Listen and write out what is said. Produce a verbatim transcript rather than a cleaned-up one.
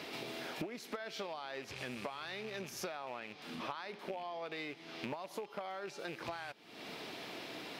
We specialize in buying and selling high quality muscle cars and classics.